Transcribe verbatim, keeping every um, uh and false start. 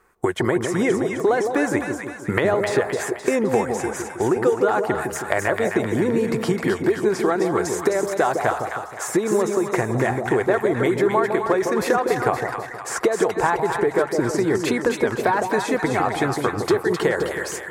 which makes you less busy. Mail checks, invoices, legal documents, and everything you need to keep your business running with Stamps dot com. Seamlessly connect with every major marketplace and shopping cart. Schedule package pickups and see your cheapest and fastest shipping options from different carriers.